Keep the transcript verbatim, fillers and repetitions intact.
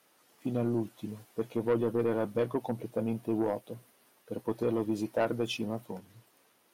Fino all'ultimo, perché voglio avere l'albergo completamente vuoto, per poterlo visitare da cima a fondo.